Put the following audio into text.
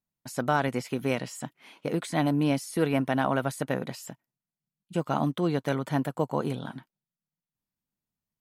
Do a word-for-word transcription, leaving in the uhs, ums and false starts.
baaritiskin vieressä ja yksinäinen mies syrjempänä olevassa pöydässä, joka on tuijotellut häntä koko illan.